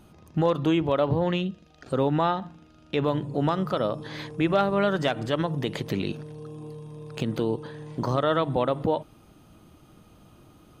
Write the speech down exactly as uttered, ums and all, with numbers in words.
मोर दुई बड़ भौणी रोमा एवं उमांकर विवाह बेलर जाकजमक देखिथिली, किंतु घरर बड़ पुओ